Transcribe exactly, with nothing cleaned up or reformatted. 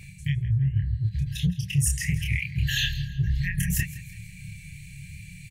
The clock is ticking.